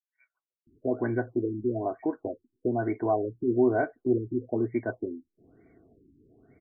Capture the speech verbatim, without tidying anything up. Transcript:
Freqüents accidents durant les curses, són habituals les caigudes i les desqualificacions.